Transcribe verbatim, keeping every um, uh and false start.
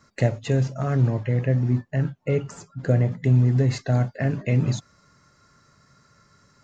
Captures are notated with an X connecting with the start and end.